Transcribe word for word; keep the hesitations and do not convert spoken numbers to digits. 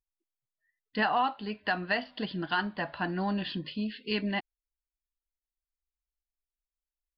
Der Ort liegt am westlichen Rand der Pannonischen Tiefebene